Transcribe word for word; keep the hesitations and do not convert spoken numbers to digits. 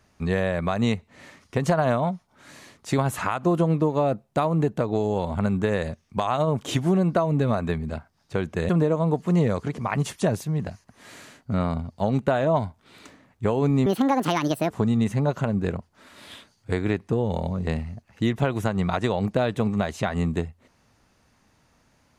예, 많이 괜찮아요. 지금 한 사 도 정도가 다운됐다고 하는데 마음, 기분은 다운되면 안 됩니다. 절대. 좀 내려간 것 뿐이에요. 그렇게 많이 춥지 않습니다. 어, 엉따요. 여우님. 생각은 자유 아니겠어요? 본인이 생각하는 대로. 왜 그래 또. 예. 일팔구사 님 아직 엉따할 정도 날씨 아닌데.